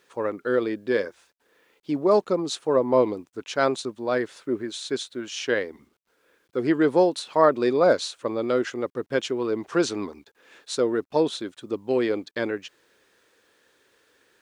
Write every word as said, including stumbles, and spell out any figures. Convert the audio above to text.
for an early death, he welcomes for a moment the chance of life through his sister's shame, though he revolts hardly less from the notion of perpetual imprisonment, so repulsive to the buoyant energy